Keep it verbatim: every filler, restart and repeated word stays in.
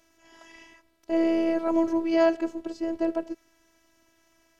Eh, Ramón Rubial, que fue presidente del partido.